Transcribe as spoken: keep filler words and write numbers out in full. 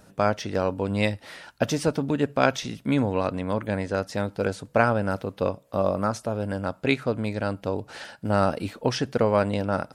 páčiť alebo nie. A či sa to bude páčiť mimovládnym organizáciám, ktoré sú práve na toto nastavené, na príchod migrantov, na ich ošetrovanie, na